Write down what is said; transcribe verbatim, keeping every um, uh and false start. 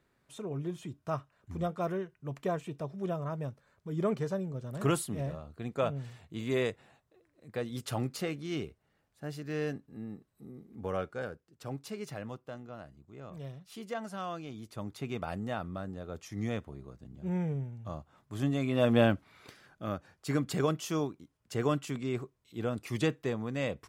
값을 올릴 수 있다. 분양가를 높게 할 수 있다. 후분양을 하면 뭐 이런 계산인 거잖아요. 그렇습니다. 예. 그러니까 음. 이게 그러니까 이 정책이 사실은 음, 뭐랄까요? 정책이 잘못된 건 아니고요. 예. 시장 상황에 이 정책이 맞냐 안 맞냐가 중요해 보이거든요. 음. 어, 무슨 얘기냐면 어, 지금 재건축 재건축이 이런 규제 때문에